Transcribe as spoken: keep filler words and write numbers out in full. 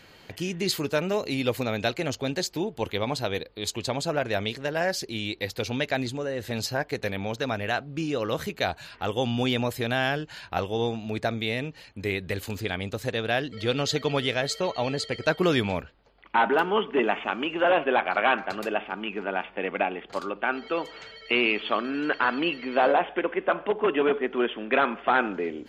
Aquí disfrutando y lo fundamental que nos cuentes tú, porque vamos a ver, escuchamos hablar de amígdalas y esto es un mecanismo de defensa que tenemos de manera biológica, algo muy emocional, algo muy también de, del funcionamiento cerebral. Yo no sé cómo llega esto a un espectáculo de humor. Hablamos de las amígdalas de la garganta, no de las amígdalas cerebrales. Por lo tanto, eh, son amígdalas, pero que tampoco yo veo que tú eres un gran fan del,